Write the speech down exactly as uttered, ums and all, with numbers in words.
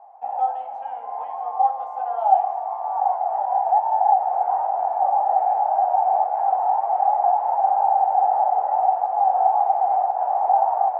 thirty-two, please report to center ice.